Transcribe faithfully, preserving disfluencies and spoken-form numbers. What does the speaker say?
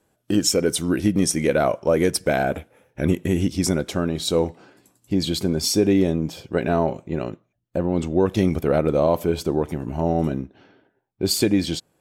he said it's he needs to get out. Like, it's bad. And he, he he's an attorney, so he's just in the city. And right now, you know, everyone's working, but they're out of the office. They're working from home, and this city's just